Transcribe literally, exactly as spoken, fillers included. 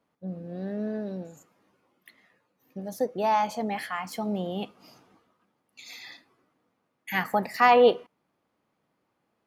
อืม รู้สึกแย่ใช่ไหมคะช่วงนี้? หาคนไข้